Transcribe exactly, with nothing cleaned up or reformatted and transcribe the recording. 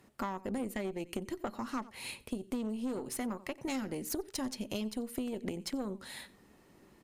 có cái bề dày về kiến thức và khoa học thì tìm hiểu xem có cách nào để giúp cho trẻ em châu Phi được đến trường